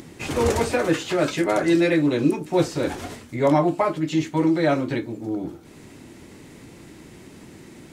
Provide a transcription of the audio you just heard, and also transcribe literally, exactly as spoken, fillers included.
Și de oboseală și ceva, ceva e neregulă. Nu pot să... Eu am avut patru cinci porumbei anul trecut cu